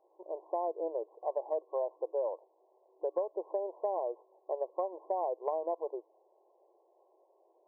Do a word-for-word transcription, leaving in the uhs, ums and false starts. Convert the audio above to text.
and side image of a head for us to build. They're both the same size, and the front and side line up with each other.